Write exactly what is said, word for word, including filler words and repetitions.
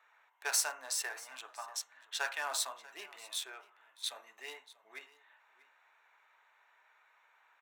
Personne ne sait rien, je pense. Chacun a son idée, bien sûr. Son idée, oui.